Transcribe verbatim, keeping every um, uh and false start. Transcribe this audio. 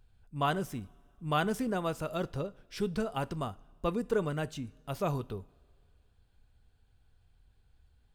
मानसी मानसी नावाचा अर्थ शुद्ध आत्मा, पवित्र मनाची असा होतो.